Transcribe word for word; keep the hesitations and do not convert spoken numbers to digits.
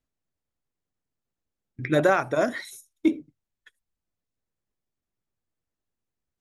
اتلدعت ها.